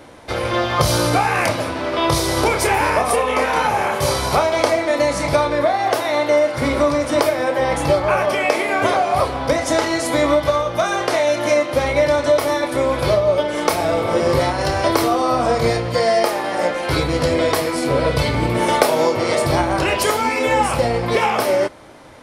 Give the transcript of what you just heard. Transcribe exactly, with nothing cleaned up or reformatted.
Bang! Put your hands oh. in the air! Honey came and then she caught me red-handed, creeping with your girl next door. I can't hear you! Picture this, we were both butt naked, banging on the bathroom floor. How could I forget that I gave you the extra key? All this time, let you right now! Go!